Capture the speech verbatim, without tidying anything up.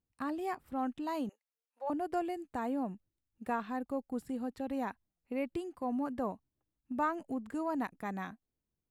ᱟᱞᱮᱭᱟᱜ ᱯᱷᱨᱚᱱᱴᱞᱟᱭᱤᱱ ᱵᱚᱱᱚᱫᱚᱞᱮᱱ ᱛᱟᱭᱚᱢ ᱜᱟᱦᱟᱨ ᱠᱚ ᱠᱩᱥᱤ ᱦᱚᱪᱚ ᱨᱮᱭᱟᱜ ᱨᱮᱴᱤᱝ ᱠᱚᱢᱚᱜ ᱫᱚ ᱵᱟᱝ ᱩᱫᱽᱜᱟᱹᱣᱟᱱᱟᱜ ᱠᱟᱱᱟ ᱾